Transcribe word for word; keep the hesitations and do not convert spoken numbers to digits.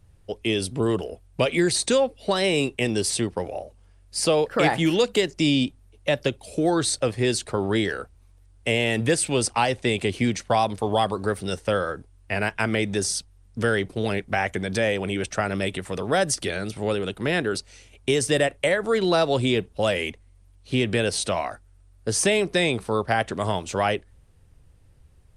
is brutal, but you're still playing in the Super Bowl. So Correct. If you look at the at the course of his career, and this was, I think, a huge problem for Robert Griffin the third, and I, I made this very point back in the day when he was trying to make it for the Redskins before they were the Commanders, is that at every level he had played, he had been a star. The same thing for Patrick Mahomes, right?